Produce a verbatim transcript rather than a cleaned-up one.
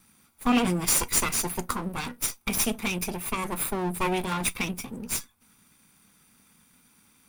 Following the success of the combat, Etty painted a further four very large paintings.